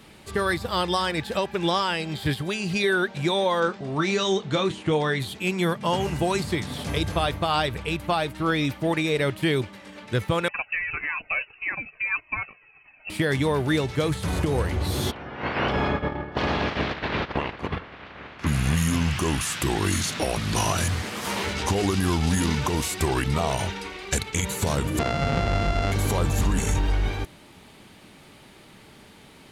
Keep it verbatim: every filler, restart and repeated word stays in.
Stories online, it's open lines as we hear your real ghost stories in your own voices. eight five five, eight five three, four eight zero two. The phone number. Share your real ghost stories. Real ghost stories online. Call in your real ghost story now at eight five five, eight five three